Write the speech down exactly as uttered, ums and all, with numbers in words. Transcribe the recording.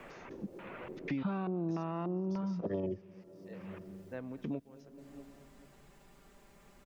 É, é muito bom conversar com